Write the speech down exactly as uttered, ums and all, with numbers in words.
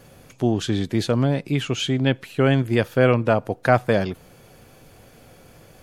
που συζητήσαμε ίσως είναι πιο ενδιαφέροντα από κάθε άλλη.